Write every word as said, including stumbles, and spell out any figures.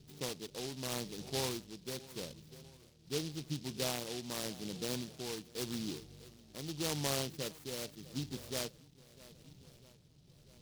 thought that old mines and quarries were death traps. Dozens of people die in old mines and abandoned quarries every year. Underground mines have shafts as deep as